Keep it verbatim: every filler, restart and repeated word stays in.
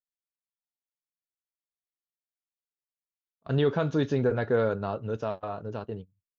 啊，你有看最近的那个哪哪吒哪吒电影？